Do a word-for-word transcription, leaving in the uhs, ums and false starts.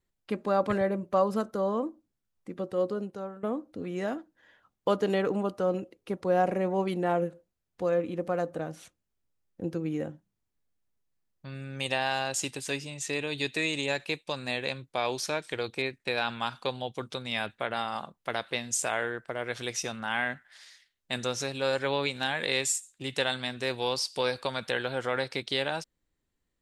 que pueda poner en pausa todo, tipo todo tu entorno, tu vida, o tener un botón que pueda rebobinar, poder ir para atrás en tu vida. Mm, Mira, si te soy sincero, yo te diría que poner en pausa creo que te da más como oportunidad para, para pensar, para reflexionar. Entonces, lo de rebobinar es literalmente vos podés cometer los errores que quieras